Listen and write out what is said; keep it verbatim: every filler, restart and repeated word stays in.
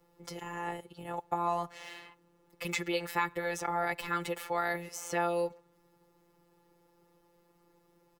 uh, you know, all contributing factors are accounted for. So